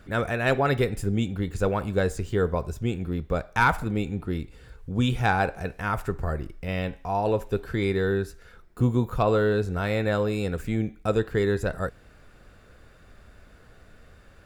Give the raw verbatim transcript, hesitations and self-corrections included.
Now, and I want to get into the meet and greet because I want you guys to hear about this meet and greet. But after the meet and greet, we had an after party, and all of the creators, Google Colors, Nyan Ellie, and a few other creators that are